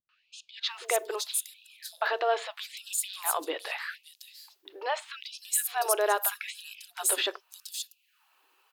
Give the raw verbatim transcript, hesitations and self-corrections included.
Společenské pnutí. Pachatelé se přijíždí na obětech. Dnes jsem říct své moderátorky, tato však